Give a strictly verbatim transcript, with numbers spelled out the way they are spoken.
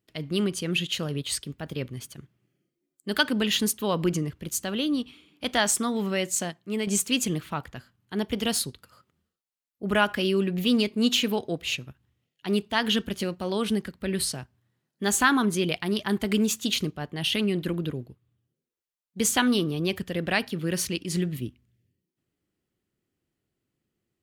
одним и тем же человеческим потребностям. Но, как и большинство обыденных представлений, это основывается не на действительных фактах, а на предрассудках. У брака и у любви нет ничего общего. Они так же противоположны, как полюса. На самом деле они антагонистичны по отношению друг к другу. Без сомнения, некоторые браки выросли из любви.